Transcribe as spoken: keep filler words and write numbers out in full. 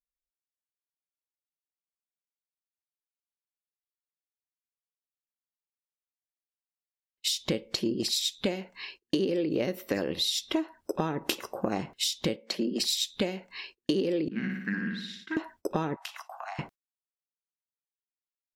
Stetiște, Ilie thölște, quadlque, stetiște, Ilie thölște, quadlque.